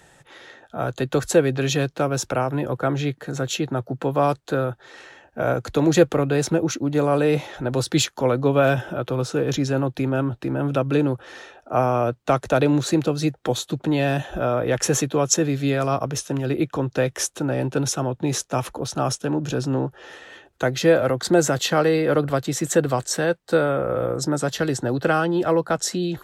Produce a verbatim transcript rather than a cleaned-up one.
Teď to chce vydržet a ve správný okamžik začít nakupovat. K tomu, že prodej jsme už udělali, nebo spíš kolegové, tohle je řízeno týmem, týmem v Dublinu, tak tady musím to vzít postupně, jak se situace vyvíjela, abyste měli i kontext, nejen ten samotný stav k osmnáctému březnu. Takže rok jsme začali, rok dva tisíce dvacet jsme začali s neutrální alokací,